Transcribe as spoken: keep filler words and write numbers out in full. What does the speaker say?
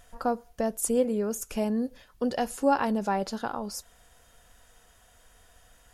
Jakob Berzelius kennen und erfuhr eine weitere Ausbildung.